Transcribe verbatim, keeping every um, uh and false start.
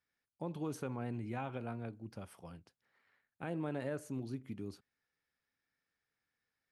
Andro ist ja mein jahrelanger guter Freund. Einen meiner ersten Musikvideos